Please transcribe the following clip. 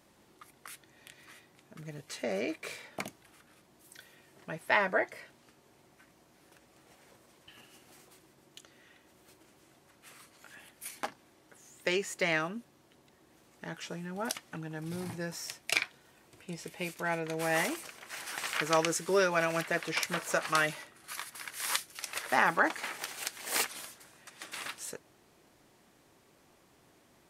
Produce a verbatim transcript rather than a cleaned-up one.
I'm going to take my fabric face down. Actually, you know what? I'm going to move this piece of paper out of the way because all this glue, I don't want that to schmutz up my fabric. So,